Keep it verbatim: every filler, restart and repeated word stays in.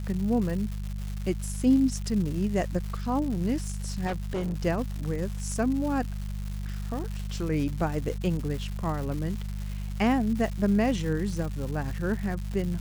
American woman, it seems to me that the colonists have been dealt with somewhat harshly by the English Parliament, and that the measures of the latter have been